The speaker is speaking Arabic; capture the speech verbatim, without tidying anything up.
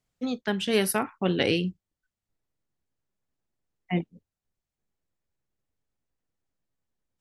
التمشية صح ولا ايه؟ حلو.